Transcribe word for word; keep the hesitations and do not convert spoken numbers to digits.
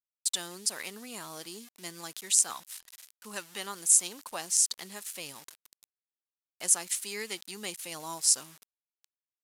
Stones are in reality men like yourself, who have been on the same quest and have failed, as I fear that you may fail also.